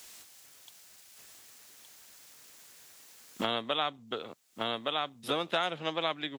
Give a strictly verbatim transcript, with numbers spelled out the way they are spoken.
انا بلعب انا بلعب زي ما انت عارف انا بلعب ليج